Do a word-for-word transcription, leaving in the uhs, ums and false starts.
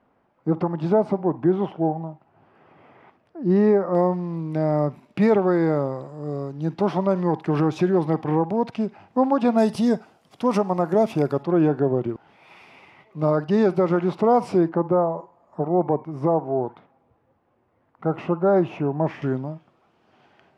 И автоматизация будет, безусловно. И э, первые, э, не то что наметки, уже серьезные проработки вы можете найти в той же монографии, о которой я говорил. Где есть даже иллюстрации, когда робот-завод, как шагающая машина,